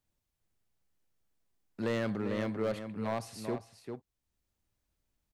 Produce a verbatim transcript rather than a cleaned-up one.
Lembro, lembro. Eu acho que, nossa, se eu